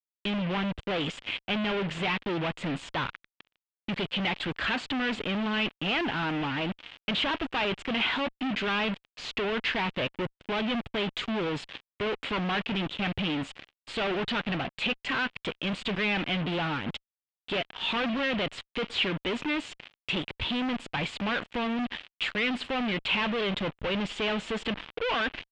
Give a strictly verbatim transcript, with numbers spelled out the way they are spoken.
in one place and know exactly what's in stock. You can connect with customers inline and online, and Shopify, it's going to help you drive store traffic with plug-and-play tools built for marketing campaigns. So we're talking about TikTok to Instagram and beyond. Get hardware that fits your business, take payments by smartphone, transform your tablet into a point-of-sale system, or